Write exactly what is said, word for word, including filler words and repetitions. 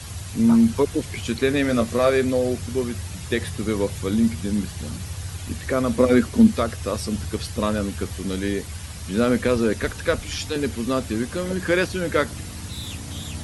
Първо впечатление ми направи много хубави текстове в LinkedIn, мисля. И така направих контакт, аз съм такъв странен, като, нали, жена ми каза, как така пишеш на непознатия? Викам, ми харесва ми как